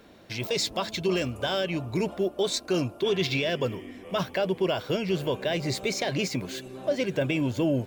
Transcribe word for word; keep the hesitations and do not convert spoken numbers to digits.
Fez parte do lendário grupo Os Cantores de Ébano, marcado por arranjos vocais especialíssimos, mas ele também usou o